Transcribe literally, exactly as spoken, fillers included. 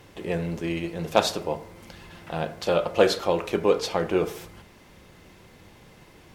in the in the festival at uh, a place called Kibbutz Harduf.